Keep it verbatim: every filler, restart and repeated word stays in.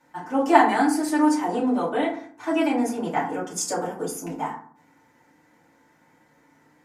그렇게 하면 스스로 자기 문업을 파괴되는 셈이다. 이렇게 지적을 하고 있습니다.